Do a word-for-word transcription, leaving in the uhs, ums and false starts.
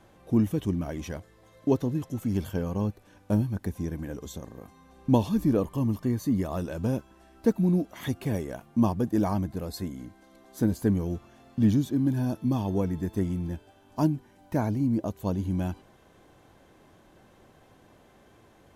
كلفة المعيشة، وتضيق فيه الخيارات أمام كثير من الأسر. مع هذه الأرقام القياسية على الآباء تكمن حكاية مع بدء العام الدراسي، سنستمع لجزء منها مع والدتين عن تعليم أطفالهما.